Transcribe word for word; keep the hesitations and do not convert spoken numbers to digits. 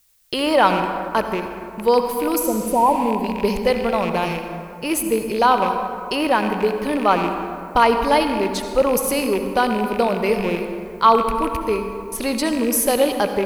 ਇਹ ਰੰਗ ਅਤੇ ਵਰਕਫਲੋ ਸੰਸਾਰ ਨੂੰ ਵੀ ਬਿਹਤਰ ਬਣਾਉਂਦਾ ਹੈ। ਇਸ ਦੇ ਇਲਾਵਾ ਇਹ ਰੰਗ ਦੇਖਣ ਵਾਲੀ ਪਾਈਪਲਾਈਨ ਵਿੱਚ ਭਰੋਸੇਯੋਗਤਾ ਨੂੰ ਵਧਾਉਂਦੇ ਹੋਏ ਆਉਟਪੁੱਟ ਤੇ ਸ੍ਰਿਜਣ ਨੂੰ ਸਰਲ ਅਤੇ